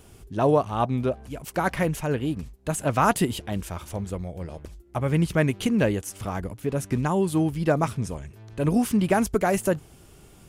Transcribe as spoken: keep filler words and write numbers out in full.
laue Abende, ja, auf gar keinen Fall Regen. Das erwarte ich einfach vom Sommerurlaub. Aber wenn ich meine Kinder jetzt frage, ob wir das genau so wieder machen sollen, dann rufen die ganz begeistert: